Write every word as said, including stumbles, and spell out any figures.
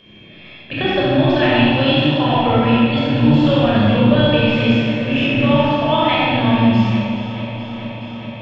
Because the most likely way to cooperate is to do so on a global basis, which involves all economies.